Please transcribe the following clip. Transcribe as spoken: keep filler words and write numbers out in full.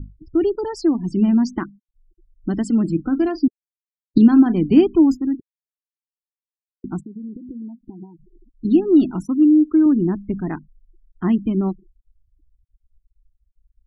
一人暮らしを始めました。私も実家暮らし、今までデートをする遊びに出ていましたが、家に遊びに行くようになってから、相手の